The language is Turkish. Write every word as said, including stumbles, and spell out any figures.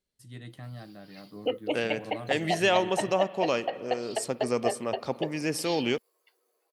gereken yerler ya. Doğru diyorsun. Evet. Hem vize alması daha kolay e, Sakız Adası'na. Kapı vizesi oluyor.